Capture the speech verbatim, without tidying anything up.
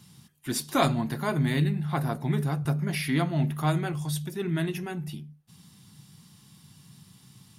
Fl-Isptar Monte Carmeli nħatar kumitat ta' tmexxija Mount Carmel Hospital Management Team.